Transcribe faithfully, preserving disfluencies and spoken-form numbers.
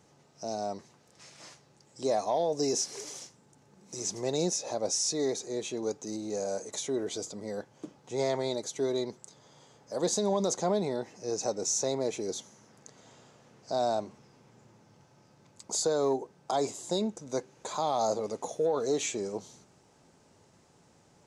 Um, yeah, all these these minis have a serious issue with the uh, extruder system here. Jamming, extruding. Every single one that's come in here has had the same issues. Um, so I think the cause or the core issue